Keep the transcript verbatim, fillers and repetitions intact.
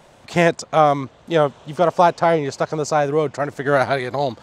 can't, um, you know, you've got a flat tire and you're stuck on the side of the road trying to figure out how to get home.